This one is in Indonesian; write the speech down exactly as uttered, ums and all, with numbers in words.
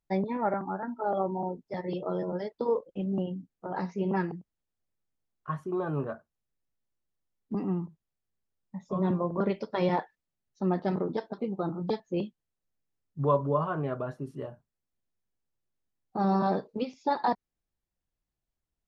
Katanya orang-orang kalau mau cari oleh-oleh tuh ini eh, asinan. Asinan nggak? Mm-mm. Asinan Oh, Bogor itu kayak semacam rujak tapi bukan rujak sih. buah-buahan ya basisnya. Eh, bisa